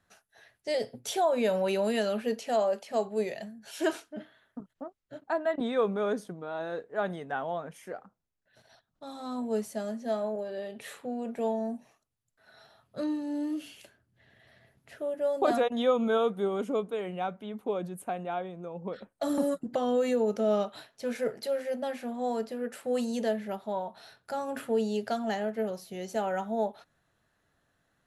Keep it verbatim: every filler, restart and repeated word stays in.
这跳远我永远都是跳跳不远。啊，那你有没有什么让你难忘的事啊？啊，我想想，我的初中，嗯，初中的，或者你有没有比如说被人家逼迫去参加运动会？嗯，包有的，就是就是那时候就是初一的时候，刚初一刚来到这所学校，然后